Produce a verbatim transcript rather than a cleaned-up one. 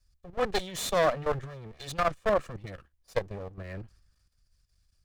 "The wood that you saw in your dream is not far from here," said the old man.